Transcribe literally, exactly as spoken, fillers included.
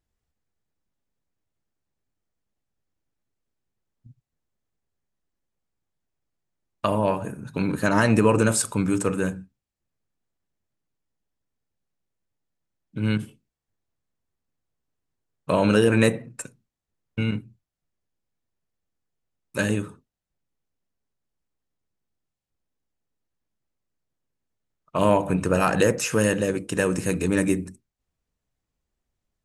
اه، كان عندي برضه نفس الكمبيوتر ده. امم. اه، من غير نت. امم. ايوه. اه، كنت بلعب، لعبت شويه لعبه كده ودي كانت جميله جدا.